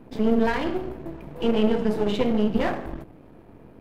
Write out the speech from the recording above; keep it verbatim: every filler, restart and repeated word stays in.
streamline in any of the social media.